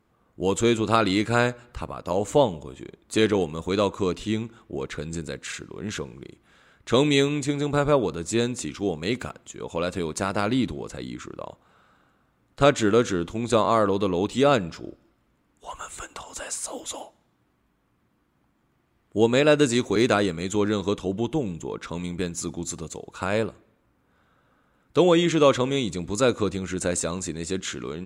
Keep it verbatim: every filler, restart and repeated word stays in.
我催促他离开，他把刀放回去。接着我们回到客厅，我沉浸在齿轮声里。程明轻轻拍拍我的肩，起初我没感觉，后来他又加大力度，我才意识到。他指了指通向二楼的楼梯暗处，我们分头再搜搜。我没来得及回答，也没做任何头部动作，程明便自顾自地走开了。等我意识到程明已经不在客厅时，才想起那些齿轮